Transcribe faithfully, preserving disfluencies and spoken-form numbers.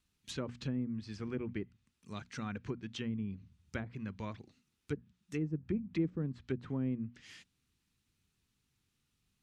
self-teams is a little bit like trying to put the genie back in the bottle. But there's a big difference between